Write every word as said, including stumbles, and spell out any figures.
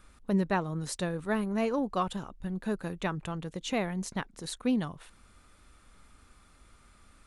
When the bell on the stove rang, they all got up and Coco jumped onto the chair and snapped the screen off.